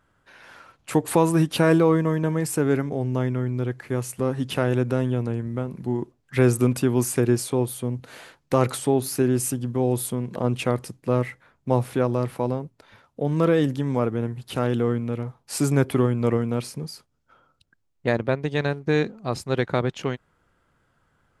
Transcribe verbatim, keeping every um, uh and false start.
Çok fazla hikayeli oyun oynamayı severim. Online oyunlara kıyasla hikayeliden yanayım ben. Bu Resident Evil serisi olsun, Dark Souls serisi gibi olsun, Uncharted'lar, Mafyalar falan. Onlara ilgim var benim, hikayeli oyunlara. Siz ne tür oyunlar oynarsınız? Yani ben de genelde aslında rekabetçi oyun